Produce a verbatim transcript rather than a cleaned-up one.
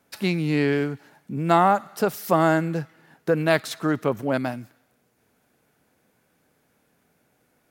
asking you not to fund the next group of women.